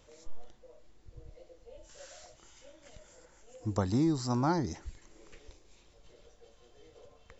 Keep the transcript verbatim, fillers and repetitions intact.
болею за нави